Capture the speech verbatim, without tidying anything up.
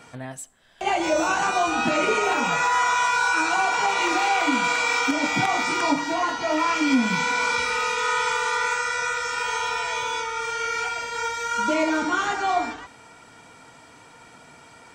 Llevar a Montería a otro nivel los próximos cuatro años. De la mano